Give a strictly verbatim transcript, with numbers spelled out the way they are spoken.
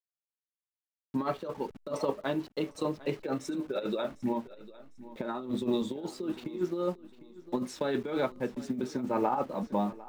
mag ich auch das auch eigentlich echt sonst echt ganz simpel. Also einfach nur, keine Ahnung, so eine Soße, Käse und zwei Burger Patties, ein bisschen Salat, aber